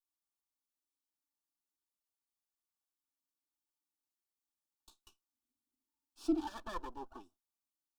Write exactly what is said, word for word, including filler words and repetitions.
Shida haɗa da bakwai